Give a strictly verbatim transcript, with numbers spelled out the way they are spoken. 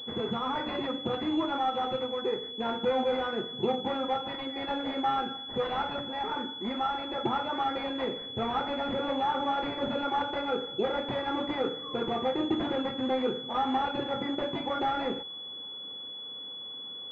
സാഹചര്യം പ്രതികൂലമാകാത്തത് കൊണ്ട് ഞാൻ പോവുകയാണ്. ഹുബ്ബുൽ വത്നി മിനൽ ഈമാൻ, സ്വലാത്ത് സ്നേഹം ഈമാനിന്റെ ഭാഗമാണ് എന്ന് പ്രവാചകൻ സല്ലല്ലാഹു അലൈഹി വസല്ലം തങ്ങൾ ഉറക്കെ നമുക്ക് പഠിപ്പിച്ചു തന്നിട്ടുണ്ടെങ്കിൽ ആ മാതൃക പിൻപറ്റിക്കൊണ്ടാണ്